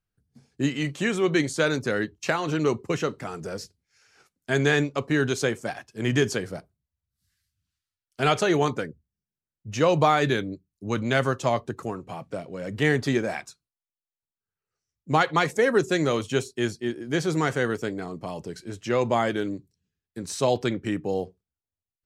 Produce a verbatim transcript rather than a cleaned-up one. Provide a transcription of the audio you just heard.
You, you accuse him of being sedentary, challenge him to a push-up contest, and then appeared to say fat. And he did say fat. And I'll tell you one thing. Joe Biden would never talk to Corn Pop that way. I guarantee you that. My my favorite thing, though, is just, is, is this is my favorite thing now in politics, is Joe Biden insulting people